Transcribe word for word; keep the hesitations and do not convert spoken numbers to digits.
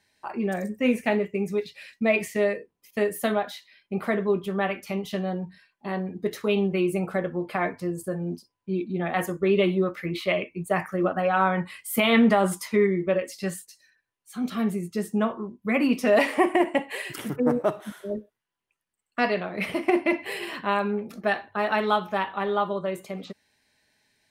you know, these kind of things, which makes it for so much incredible dramatic tension and and between these incredible characters. And you, you know, as a reader, you appreciate exactly what they are, and Sam does too. But it's just sometimes he's just not ready to. to be, I don't know, um, but I, I love that. I love all those tensions.